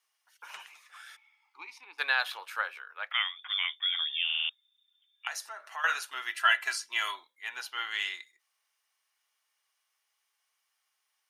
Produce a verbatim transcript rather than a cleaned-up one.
Gleason is a national treasure. That I spent part of this movie trying, because, you know, in this movie,